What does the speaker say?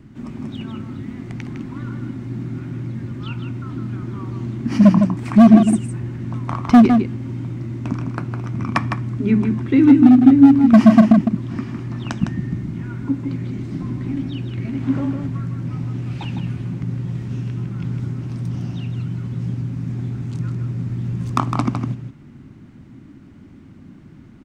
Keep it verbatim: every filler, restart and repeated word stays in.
Take it. You, you play with me, play with me. Oh, there it is. Get it, get it, go.